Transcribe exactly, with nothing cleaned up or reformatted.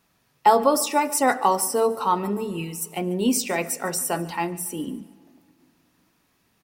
Elbow strikes are also commonly used, and knee strikes are sometimes seen.